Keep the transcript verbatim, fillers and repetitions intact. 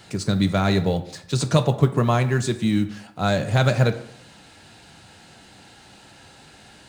It's going to be valuable. Just a couple quick reminders. If you uh, haven't had a